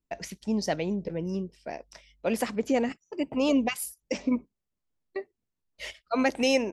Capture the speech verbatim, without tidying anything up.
ستين وسبعين وثمانين. فبقول لصاحبتي انا هاخد اتنين بس. هما اتنين.